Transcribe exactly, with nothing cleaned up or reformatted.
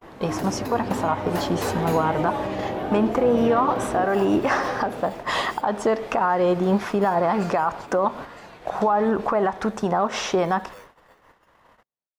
E sono sicura che sarà felicissima, guarda, mentre io sarò lì aspetta, a cercare di infilare al gatto qual, quella tutina oscena che